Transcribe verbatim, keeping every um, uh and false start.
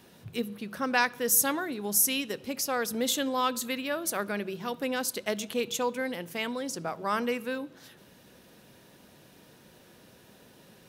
If you come back this summer, you will see that Pixar's Mission Logs videos are going to be helping us to educate children and families about Rendezvous,